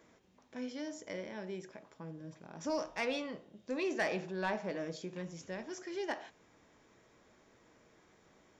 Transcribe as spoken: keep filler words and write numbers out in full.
but it's just at the end of the day it's quite pointless lah so I mean to me it's like if life had a achievement system at first question is like